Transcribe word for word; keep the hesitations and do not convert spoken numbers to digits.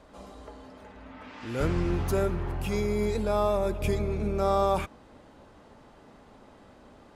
لم تبكي لكنها